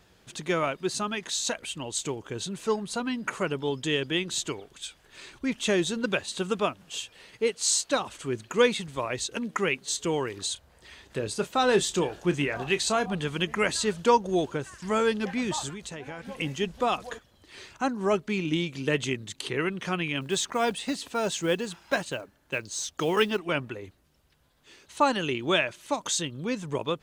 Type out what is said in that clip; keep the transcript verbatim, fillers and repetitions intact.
To go out with some exceptional stalkers and film some incredible deer being stalked. We've chosen the best of the bunch. It's stuffed with great advice and great stories. There's the fallow stalk with the added excitement of an aggressive dog walker throwing abuse as we take out an injured buck. And rugby league legend Kieran Cunningham describes his first red as better than scoring at Wembley. Finally, we're foxing with Robert